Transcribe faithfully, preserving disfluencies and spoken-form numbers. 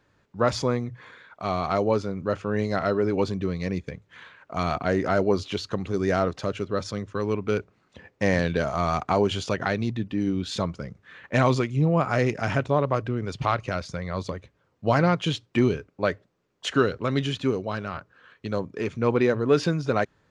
wrestling. Uh, I wasn't refereeing. I really wasn't doing anything. Uh, I, I was just completely out of touch with wrestling for a little bit. And uh, I was just like, I need to do something. And I was like, you know what? I, I had thought about doing this podcast thing. I was like, why not just do it? Like, screw it. Let me just do it. Why not? You know, if nobody ever listens, then I